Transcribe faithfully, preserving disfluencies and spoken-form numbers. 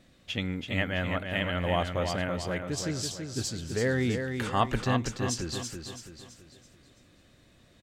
Ant-Man, Ant-Man and the Wasp last night. I was like, this is this is very competent. This is